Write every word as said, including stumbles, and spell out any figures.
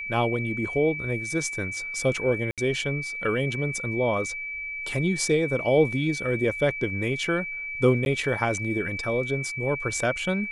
Now when you behold in existence such organizations, arrangements, and laws, can you say that all these are the effect of nature, though nature has neither intelligence nor perception?